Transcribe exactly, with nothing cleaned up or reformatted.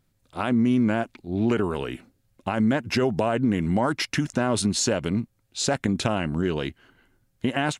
I mean that literally. I met Joe Biden in March two thousand seven, second time really. He asked